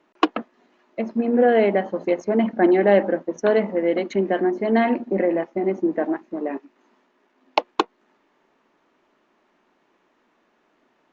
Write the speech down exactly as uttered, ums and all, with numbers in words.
Es miembro de la Asociación Española de Profesores de Derecho Internacional y Relaciones Internacionales.